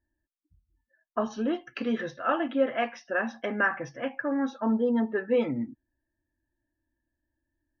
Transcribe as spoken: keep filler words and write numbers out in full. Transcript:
As lid krigest allegear ekstra's en makkest ek kans om dingen te winnen.